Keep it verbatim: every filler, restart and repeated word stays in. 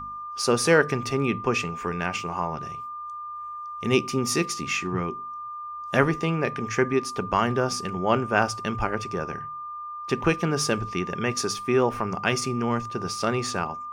So Sarah continued pushing for a national holiday. In eighteen sixty, she wrote, "Everything that contributes to bind us in one vast empire together, to quicken the sympathy that makes us feel from the icy north to the sunny south,